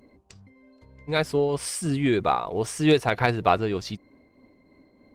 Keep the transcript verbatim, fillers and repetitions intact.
应该说四月吧，我四月才开始把这个游戏，